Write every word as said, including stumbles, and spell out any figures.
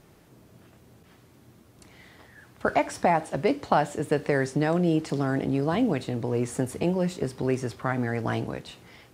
For expats, a big plus is that there is no need to learn a new language in Belize since English is Belize's primary language.